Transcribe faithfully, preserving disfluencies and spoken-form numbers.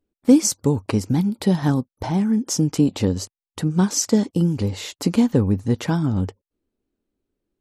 This book is meant to help parents and teachers to master English together with the child.